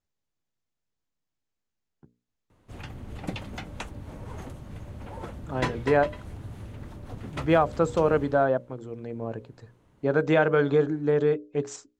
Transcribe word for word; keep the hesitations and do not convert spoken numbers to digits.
Aynen. Diğer bir hafta sonra bir daha yapmak zorundayım o hareketi. Ya da diğer bölgeleri eks-